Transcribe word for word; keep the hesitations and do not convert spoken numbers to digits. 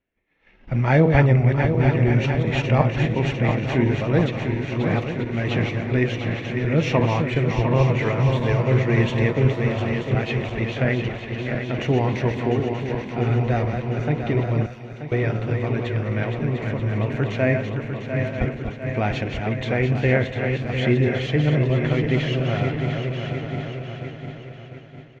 A male canyon with used to stop people speeding through the village. We have to put measures in place. There is some options. One of them is ramps, the others raised tables, the flashing speed signs, and so on and so forth. And um, I think, you know, when we enter the village in Ramelton from the Milford side, we've flashing speed signs there. I've seen, I've seen them in other counties. Uh,